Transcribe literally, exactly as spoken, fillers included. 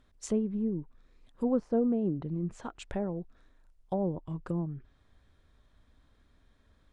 save you, who were so maimed and in such peril, all are gone.